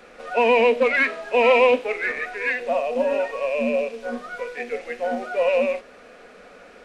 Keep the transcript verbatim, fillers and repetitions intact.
Oh, Paris, oh, Paris, qui t'adore, si je louis ton cœur.